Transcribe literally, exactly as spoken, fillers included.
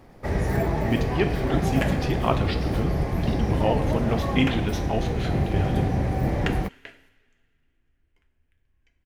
Mit ihr produziert sie Theaterstücke, die im Raum von Los Angeles aufgeführt werden.